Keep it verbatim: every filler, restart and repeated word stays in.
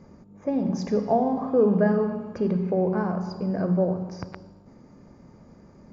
Thanks to all who voted for us in the awards.